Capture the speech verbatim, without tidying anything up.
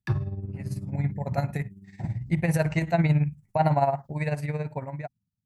que es muy importante. Y pensar que también Panamá hubiera sido de Colombia.